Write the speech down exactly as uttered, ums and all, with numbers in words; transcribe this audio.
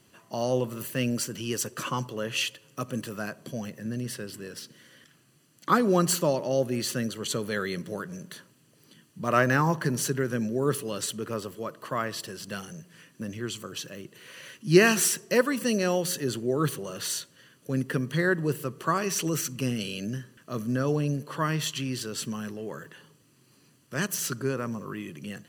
all of the things that he has accomplished up until that point. And then he says this, I once thought all these things were so very important, but I now consider them worthless because of what Christ has done. And then here's verse eight. Yes, everything else is worthless when compared with the priceless gain of knowing Christ Jesus my Lord. That's so good, I'm going to read it again.